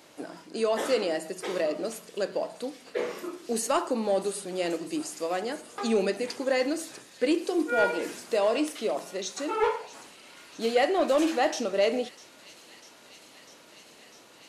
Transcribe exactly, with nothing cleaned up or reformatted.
i oceni estetsku vrednost, lepotu, u svakom modusu njenog bivstvovanja i umetničku vrednost, pritom pogled, teorijski osvešćen, je jedna od onih večno vrednih